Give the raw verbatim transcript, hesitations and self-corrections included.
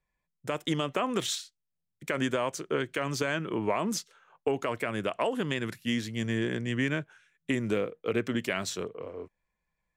dat iemand anders kandidaat uh, kan zijn, want ook al kan hij de algemene verkiezingen niet, niet winnen, in de Republikeinse uh,